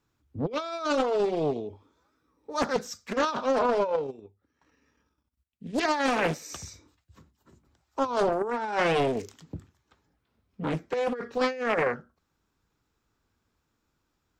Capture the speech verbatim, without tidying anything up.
Whoa! Let's go! Yes! All right! My favorite player!